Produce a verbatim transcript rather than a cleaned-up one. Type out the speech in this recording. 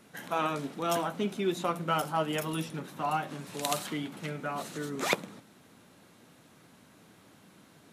Um, well, I think he was talking about how the evolution of thought and philosophy came about through